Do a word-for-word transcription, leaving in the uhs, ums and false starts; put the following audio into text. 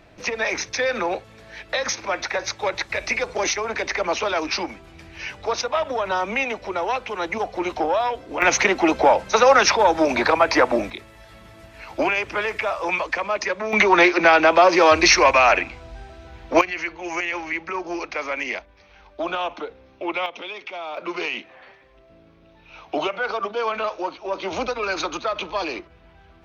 tena external expert katika kuwashauri katika masuala ya uchumi, kwa sababu wanaamini kuna watu wanajua kuliko wao, wanafikiri kuliko wao. Sasa wanachukua wabunge, kamati ya bunge, unaipeleka um, kamati ya bunge una, na, na baadhi ya waandishi wa habari wenye vigu wenye viblogu Tanzania, unape, unapeleka Dubai. Ukapeleka Dubai, wakivuta dola elfu tatu pale